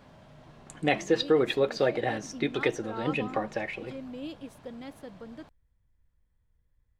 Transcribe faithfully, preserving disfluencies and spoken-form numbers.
Next CISPR, which looks like it has duplicates of those engine parts actually.